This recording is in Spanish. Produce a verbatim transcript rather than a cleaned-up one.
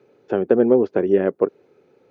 A mí también me gustaría, por